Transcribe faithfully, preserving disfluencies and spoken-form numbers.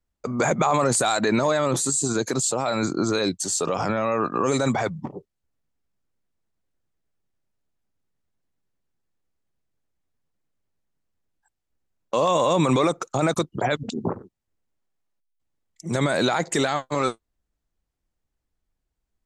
بحب عمرو سعد ان هو يعمل مسلسل زي كده الصراحه. انا زعلت الصراحه، انا الراجل ده انا بحبه. اه اه، ما انا بقول لك انا كنت بحب. انما العك اللي عمله